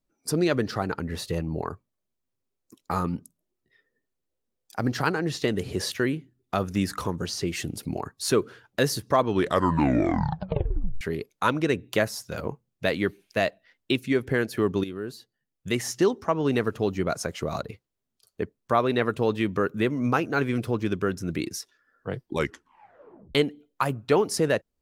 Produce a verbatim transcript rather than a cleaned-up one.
something I've been trying to understand more. Um, I've been trying to understand the history of these conversations more. So this is probably, I don't know. I'm going to guess though, that you're, that if you have parents who are believers, they still probably never told you about sexuality. They probably never told you, bir- they might not have even told you the birds and the bees. Right. Like, and I don't say that